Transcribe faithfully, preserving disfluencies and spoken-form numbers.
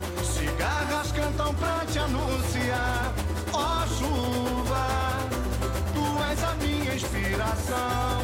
Cigarras cantam pra te anunciar, ó chuva, tu és a minha inspiração.